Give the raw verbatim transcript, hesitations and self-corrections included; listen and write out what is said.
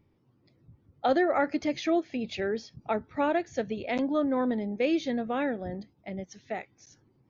Other architectural features are products of the Anglo-Norman invasion of Ireland and its effects.